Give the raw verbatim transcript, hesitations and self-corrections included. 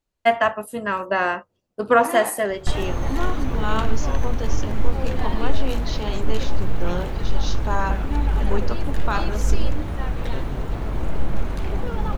etapa final da, do processo É seletivo. normal isso acontecer, porque como a gente ainda é estudante, a gente está muito ocupado assim